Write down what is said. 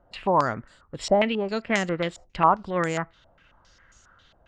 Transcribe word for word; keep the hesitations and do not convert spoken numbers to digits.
Forum with San Diego candidates Todd Gloria